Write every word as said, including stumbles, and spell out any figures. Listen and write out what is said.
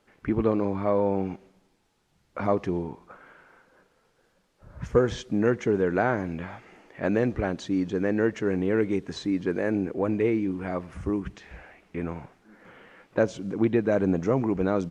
People don't know how how to first nurture their land and then plant seeds and then nurture and irrigate the seeds, and then one day you have fruit, you know. That's we did that in the drum group, and that was